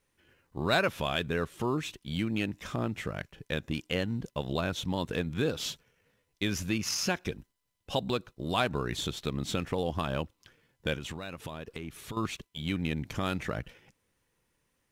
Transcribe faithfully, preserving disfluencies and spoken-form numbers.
ratified their first union contract at the end of last month, and this is the second public library system in Central Ohio that has ratified a first union contract.